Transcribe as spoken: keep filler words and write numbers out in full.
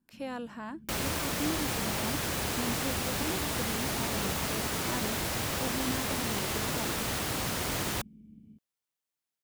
ख्यालहा बेसादनि रुजुनायाव मोनसे गोबां गोदै बाहायनायफोर आरो गहेना बाहायनायफोर दं।